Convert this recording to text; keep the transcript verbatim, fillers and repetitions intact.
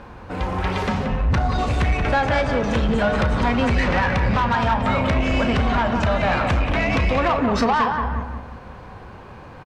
大概是第一个要求，才领五十万，爸妈要走，我得给他一个交代啊。多少？五十万？